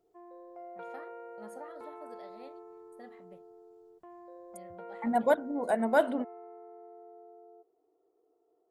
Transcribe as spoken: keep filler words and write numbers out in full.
عارفه. انا صراحه مش بحفظ الاغاني بس انا بحبها، يعني ببقى انا حافظاها. برضو انا برضو